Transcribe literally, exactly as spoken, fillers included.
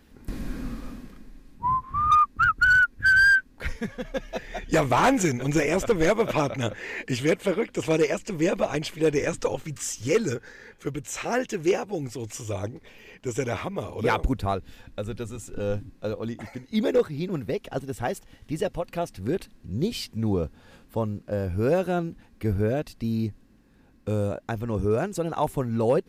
Ja, Wahnsinn, unser erster Werbepartner. Ich werde verrückt, das war der erste Werbeeinspieler, der erste offizielle für bezahlte Werbung sozusagen. Das ist ja der Hammer, oder? Ja, brutal. Also das ist, äh, also Olli, ich bin immer noch hin und weg. Also das heißt, dieser Podcast wird nicht nur von äh, Hörern gehört, die äh, einfach nur hören, sondern auch von Leuten,